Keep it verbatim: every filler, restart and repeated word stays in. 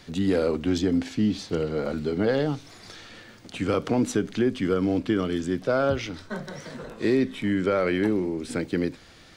Dit au deuxième fils, euh, Aldemer, tu vas prendre cette clé, tu vas monter dans les étages et tu vas arriver au cinquième étage.